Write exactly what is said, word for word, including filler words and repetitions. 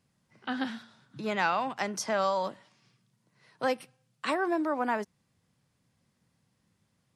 uh-huh. you know, until, like, I remember when I was